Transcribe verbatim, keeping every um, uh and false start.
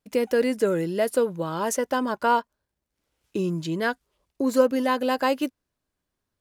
कितें तरी जळिल्ल्याचो वास येता म्हाका. इंजिनाक उजो बी लागला काय कितें?